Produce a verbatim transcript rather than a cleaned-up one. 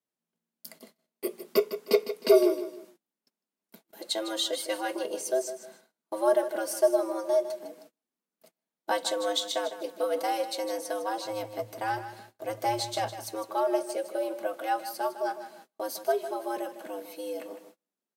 Бачимо, що сьогодні Ісус говорить про силу молитви. Бачимо, що, відповідаючи на зауваження Петра про те, що смоковницю, яку він прокляв, сохла, Господь говорить про віру.